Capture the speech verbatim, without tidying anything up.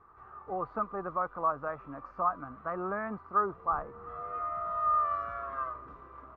or simply the vocalization, excitement. They learn through play.